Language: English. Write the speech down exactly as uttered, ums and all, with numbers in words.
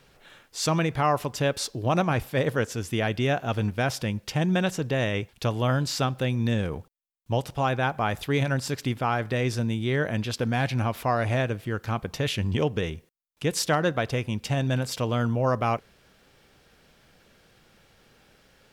So many powerful tips. One of my favorites is the idea of investing ten minutes a day to learn something new. Multiply that by three hundred sixty-five days in the year and just imagine how far ahead of your competition you'll be. Get started by taking ten minutes to learn more about